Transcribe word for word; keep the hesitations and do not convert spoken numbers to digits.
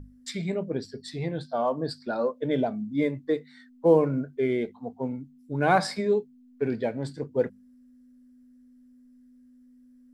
oxígeno, pero este oxígeno estaba mezclado en el ambiente con, eh, como con un ácido, pero ya nuestro cuerpo